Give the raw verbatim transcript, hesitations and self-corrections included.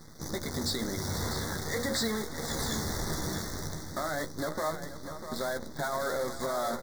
I think it can see me. It can see me. Alright, no problem. Because I have the power of, uh...